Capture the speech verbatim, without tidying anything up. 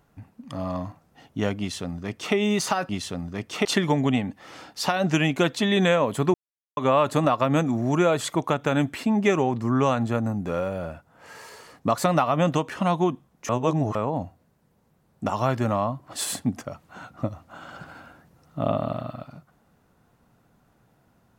어, 이야기 있었는데 케이 사 있었는데 케이 칠공구 님 사연 들으니까 찔리네요. 저도 가 저 나가면 우울해하실 것 같다는 핑계로 눌러 앉았는데 막상 나가면 더 편하고 적응해요. 나가야 되나 싶습니다. 아,